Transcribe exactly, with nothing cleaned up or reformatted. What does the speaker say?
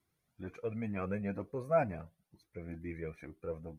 "Lecz odmieniony nie do poznania!“ usprawiedliwiał się prawdą."